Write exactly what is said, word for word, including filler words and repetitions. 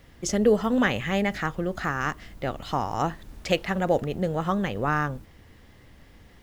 ดิฉันดูห้องใหม่ให้นะคะคุณลูกค้าเดี๋ยวขอเช็คทางระบบนิดนึงว่าห้องไหนว่าง